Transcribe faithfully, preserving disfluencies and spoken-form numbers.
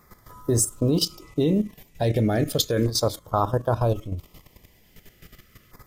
ist nicht in allgemeinverständlicher Sprache gehalten.